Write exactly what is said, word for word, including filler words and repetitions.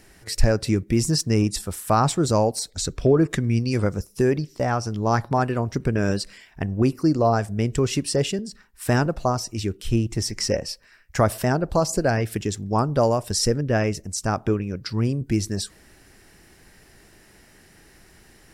tailored to your business needs for fast results, a supportive community of over thirty thousand like-minded entrepreneurs, and weekly live mentorship sessions, Founder Plus is your key to success. Try Founder Plus today for just one dollar for seven days and start building your dream business.